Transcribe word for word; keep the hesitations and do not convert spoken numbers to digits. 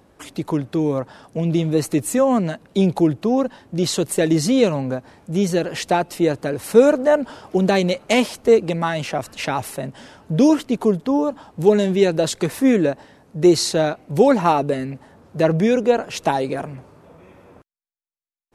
die Kultur und die Investition in Kultur, die Sozialisierung dieser Stadtviertel fördern und eine echte Gemeinschaft schaffen. Durch die Kultur wollen wir das Gefühl des Wohlhabens der Bürger steigern.